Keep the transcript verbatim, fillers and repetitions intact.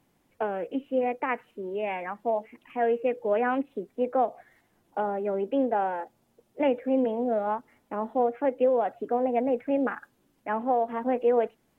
呃一些大企业，然后还有一些国央企机构，呃有一定的内推名额，然后他会给我提供那个内推码，然后还会给我